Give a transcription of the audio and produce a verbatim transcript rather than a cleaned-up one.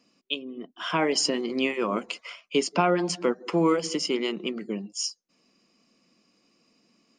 In Harrison, New York, his parents were poor Sicilian immigrants.